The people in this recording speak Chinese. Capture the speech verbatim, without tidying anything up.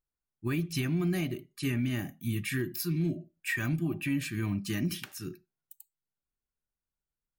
为节目内的界面以至字幕全部均使用简体字。